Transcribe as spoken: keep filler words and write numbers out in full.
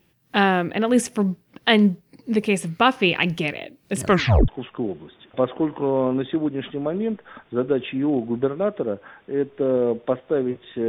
Um, and at least for in the case of Buffy, I get it. Especially Московской области. Поскольку на сегодняшний момент задача его губернатора – это поставить